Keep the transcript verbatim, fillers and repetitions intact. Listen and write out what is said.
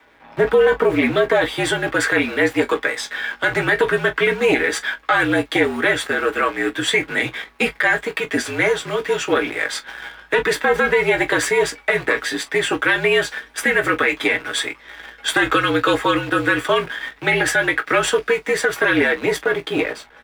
Με πολλά προβλήματα αρχίζουν οι πασχαλινές διακοπές, αντιμέτωποι με πλημμύρες, αλλά και ουρές στο αεροδρόμιο του Σίδνεϊ, οι κάτοικοι της Νέας Νότιας Ουαλίας. Επισπεύδονται οι διαδικασίες ένταξης της Ουκρανίας στην Ευρωπαϊκή Ένωση. Στο Οικονομικό Φόρουμ των Δελφών μίλησαν εκπρόσωποι της Αυστραλιανής παροικίας.